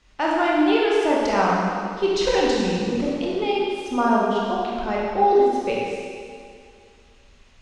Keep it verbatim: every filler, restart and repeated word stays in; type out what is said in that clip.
As my nearest sat down, he turned to me with an inane smile which occupied all his face.